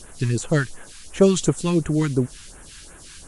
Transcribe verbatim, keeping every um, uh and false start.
in his heart chose to flow toward the